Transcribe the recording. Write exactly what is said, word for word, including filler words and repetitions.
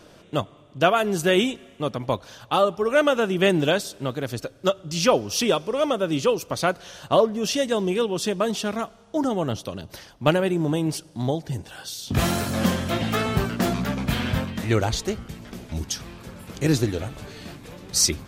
No, d'abans d'ahir, no, tampoc. El programa de divendres, no, que era festa, no, dijous, sí, el programa de dijous passat, el Llucià i el Miguel Bosé van xerrar una bona estona. Van haver-hi moments molt tendres. ¿Lloraste? Mucho. ¿Eres de llorar? Sí.